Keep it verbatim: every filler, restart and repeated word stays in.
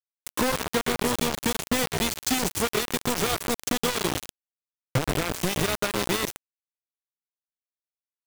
Сколько мы будем терпеть бесчинство этих ужасных чудовищ? Когда съедят они весь